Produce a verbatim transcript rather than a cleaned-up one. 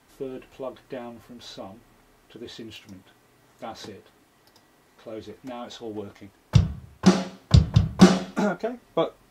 third plug down from sum to this instrument. That's it. Close it. Now it's all working. Okay, but